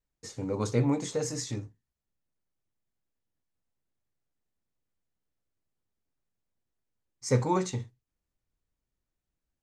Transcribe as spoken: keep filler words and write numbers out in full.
esse filme. Eu gostei muito de ter assistido. Você curte?